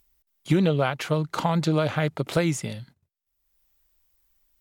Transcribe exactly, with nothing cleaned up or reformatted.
unilateral condylar hyperplasia.